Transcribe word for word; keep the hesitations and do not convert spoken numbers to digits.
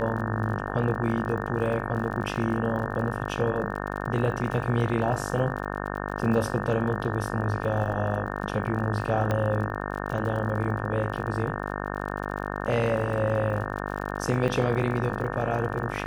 quando guido oppure quando cucino, quando faccio delle attività che mi rilassano, tendo ad ascoltare molto questa musica, cioè più musicale, italiana, magari un po' vecchia così. E se invece magari mi devo preparare per uscire